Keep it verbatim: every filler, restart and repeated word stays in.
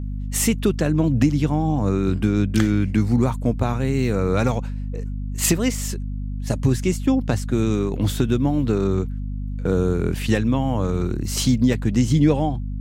C'est totalement délirant euh, de, de, de vouloir comparer. Euh, alors, c'est vrai, ça pose question parce qu'on se demande euh, finalement euh, s'il n'y a que des ignorants